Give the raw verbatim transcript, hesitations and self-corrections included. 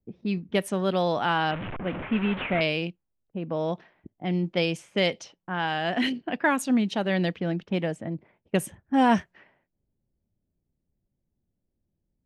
he gets a little, uh, like, TV tray table, and they sit, uh, across from each other, and they're peeling potatoes, and he goes, "Ah"